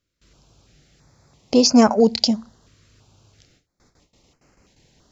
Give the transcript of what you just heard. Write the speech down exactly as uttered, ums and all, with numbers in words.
песня утки